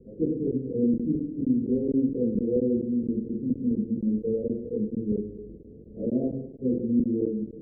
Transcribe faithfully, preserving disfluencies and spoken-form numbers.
Scripture seeks to learn from the way Jesus, the teaching of Jesus, the life of Jesus. I ask that you would